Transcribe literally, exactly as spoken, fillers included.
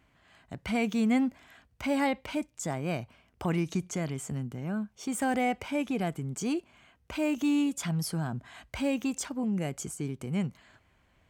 폐기는 폐할 폐자에 버릴 기자를 쓰는데요. 시설의 폐기라든지 폐기 잠수함, 폐기 처분같이 쓰일 때는